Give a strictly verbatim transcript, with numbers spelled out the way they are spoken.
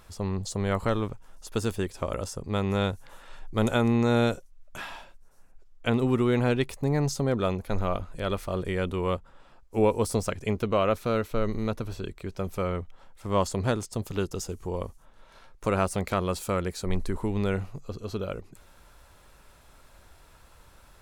som, som jag själv specifikt hör. Alltså. Men, eh, men en, eh, en oro i den här riktningen som jag ibland kan ha i alla fall är då, och, och som sagt inte bara för, för metafysik utan för, för vad som helst som förlitar sig på, på det här som kallas för liksom intuitioner och, och sådär.